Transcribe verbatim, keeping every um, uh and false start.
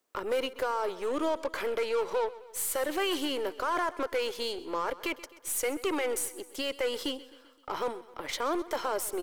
America Europe खण्डयोः सर्वैः नकारात्मकैः market sentiments इत्येतैः अहम् अशान्तः अस्मि।